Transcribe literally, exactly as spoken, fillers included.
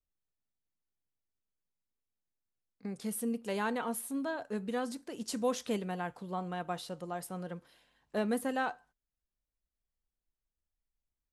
Hı, kesinlikle. Yani aslında e, birazcık da içi boş kelimeler kullanmaya başladılar sanırım. E, Mesela